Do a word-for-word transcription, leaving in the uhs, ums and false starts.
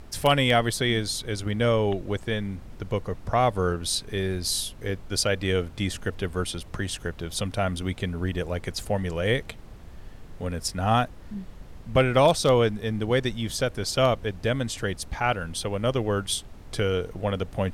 It's funny, obviously, as as we know within the book of Proverbs, is it this idea of descriptive versus prescriptive. Sometimes we can read it like it's formulaic when it's not. Mm. But it also, in, in the way that you've set this up, it demonstrates patterns. So in other words, to one of the points